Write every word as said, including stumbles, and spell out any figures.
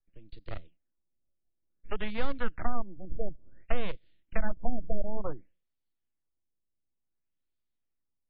today. So the younger comes and says, hey, can I pass that over?